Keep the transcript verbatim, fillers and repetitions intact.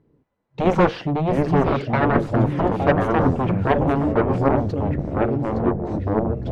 Dieser schließt sich einer von vier Fenstern durchbrechen und